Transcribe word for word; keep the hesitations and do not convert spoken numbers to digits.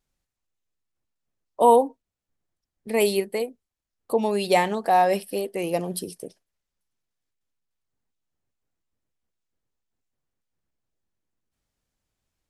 O reírte como villano cada vez que te digan un chiste.